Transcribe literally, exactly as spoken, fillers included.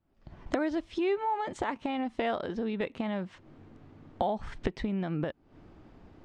There was a few moments that I kind of felt it was a wee bit kind of off between them, but